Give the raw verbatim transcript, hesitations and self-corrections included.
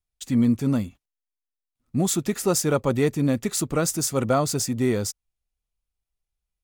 štai mintinai. Mūsų tikslas yra padėti ne tik suprasti svarbiausias idėjas,